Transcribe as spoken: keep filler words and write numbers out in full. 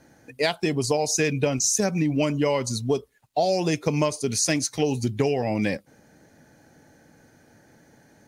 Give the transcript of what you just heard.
after it was all said and done, seventy-one yards is what all they could muster. The Saints closed the door on that.